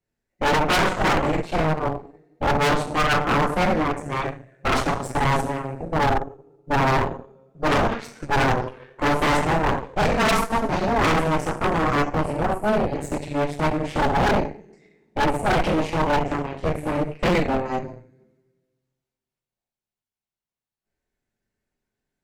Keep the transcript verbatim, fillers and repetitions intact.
Eu particularmente eu, eu gosto da Paula Fernandes, né? Acho que a música dela é muito boa. Gosto dela, confesso que é boa. Eu gosto também, mas nessa palavra, inclusive eu fui recentemente teve um show dele. Eu fui aquele show dele também, que foi incrível, né?